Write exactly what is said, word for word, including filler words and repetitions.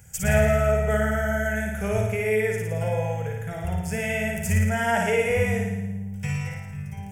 Smell of burning cookies, Lord, it comes into my head.